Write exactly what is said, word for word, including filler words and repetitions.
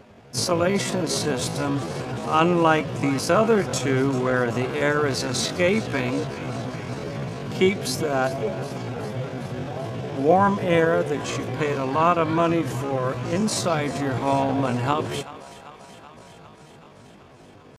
Ventilation system, unlike these other two where the air is escaping, keeps that warm air that you paid a lot of money for inside your home and helps you